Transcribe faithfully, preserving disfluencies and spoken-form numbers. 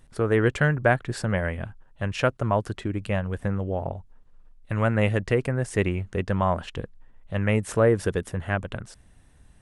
So they returned back to Samaria, and shut the multitude again within the wall. And when they had taken the city, they demolished it, and made slaves of its inhabitants.